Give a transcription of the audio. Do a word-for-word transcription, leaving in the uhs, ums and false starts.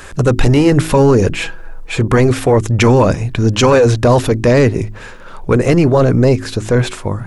that the Penean foliage should bring forth joy to the joyous Delphic deity when any one it makes to thirst for.